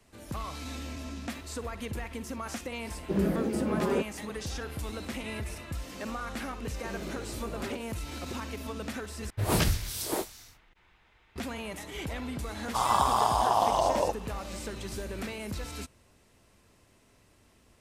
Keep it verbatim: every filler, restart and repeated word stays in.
So I get back into my stance, revert to my dance with a shirt full of pants. And my accomplice got a purse full of pants, a pocket full of purses, plans, and we rehearse oh. for the perfect just the dodge the searches of the man just to